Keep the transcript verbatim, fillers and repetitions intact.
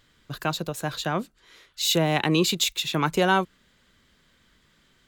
מחקר שאתה עושה עכשיו, שאני אישית כששמעתי עליו,